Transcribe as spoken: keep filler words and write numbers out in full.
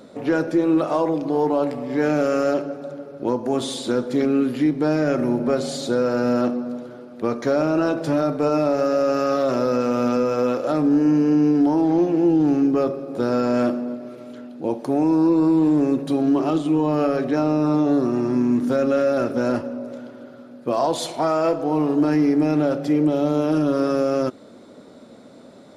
رجت الأرض رجا وبست الجبال بسا فكانت هباء منبتا وكنتم أزواجا ثلاثة فأصحاب الميمنة ما